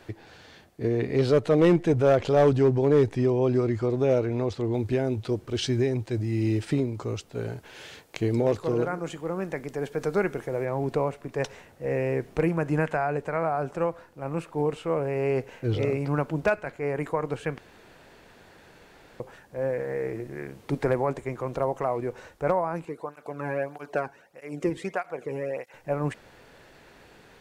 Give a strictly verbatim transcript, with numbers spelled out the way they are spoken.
Eh, esattamente da Claudio Olbonetti io voglio ricordare il nostro compianto presidente di Fincost, eh, che è morto... Ricorderanno sicuramente anche i telespettatori perché l'abbiamo avuto ospite eh, prima di Natale, tra l'altro, l'anno scorso, e, esatto. e in una puntata che ricordo sempre. Eh, tutte le volte che incontravo Claudio, però anche con, con eh, molta eh, intensità, perché erano